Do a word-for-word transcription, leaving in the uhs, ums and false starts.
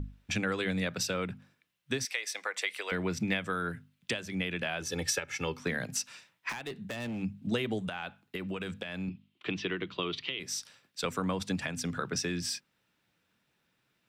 mentioned earlier in the episode, this case in particular was never designated as an exceptional clearance. Had it been labeled that, it would have been considered a closed case. So for most intents and purposes,